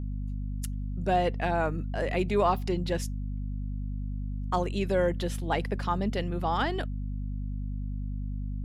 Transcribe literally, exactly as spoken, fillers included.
but um, I do often just, I'll either just like the comment and move on,